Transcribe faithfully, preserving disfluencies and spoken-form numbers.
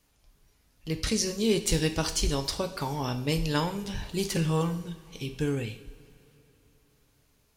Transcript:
Les prisonniers étaient répartis dans trois camps à Mainland, Little Holm et Bury.